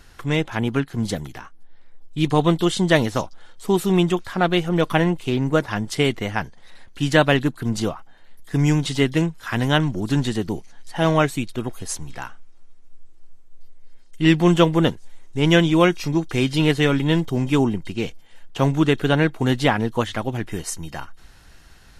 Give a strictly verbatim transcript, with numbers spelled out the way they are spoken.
금의 반입을 금지합니다. 이 법은 또 신장에서 소수민족 탄압에 협력하는 개인과 단체에 대한 비자 발급 금지와 금융제재 등 가능한 모든 제재도 사용할 수 있도록 했습니다. 일본 정부는 내년 이월 중국 베이징에서 열리는 동계올림픽에 정부 대표단을 보내지 않을 것이라고 발표했습니다.